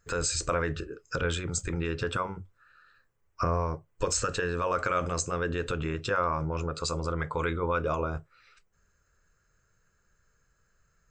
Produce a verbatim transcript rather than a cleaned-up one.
teda si spraviť režim s tým dieťaťom. A v podstate veľakrát nás navedie to dieťa a môžeme to samozrejme korigovať, ale